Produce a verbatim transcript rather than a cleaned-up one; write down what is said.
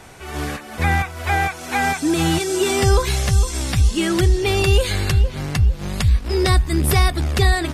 Me and you, you and me, nothing's ever gonna